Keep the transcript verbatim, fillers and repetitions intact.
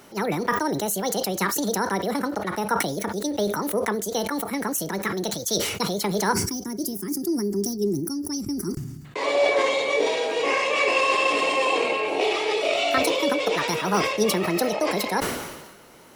有兩百多名嘅示威者聚集，升起咗代表香港獨立嘅國旗，以及已經被港府禁止嘅光復香港時代革命嘅旗幟，一起唱起咗係代表住反送中運動嘅願榮光歸香港，喊出香港獨立嘅口號。現場群眾亦都舉出咗